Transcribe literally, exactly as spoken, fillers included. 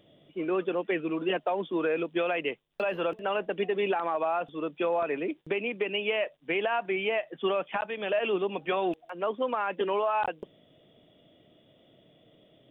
ဒီလိုကျွန်တော်ပေသူလူတွေကတောင်းဆိုတယ်လို့ပြောလိုက်တယ်လိုက်ဆိုတော့နောက်လည်းတပိတပိလာမှာပါဆိုတော့ပြောရတယ်လေဘယ်နည်းဘယ်နည်းရဲ့ဘေးလာဘေးရဲ့ဆိုတော့ချပေးမယ်လဲအဲ့လိုလို့မပြောဘူးနောက်ဆုံးမှာကျွန်တော်တို့က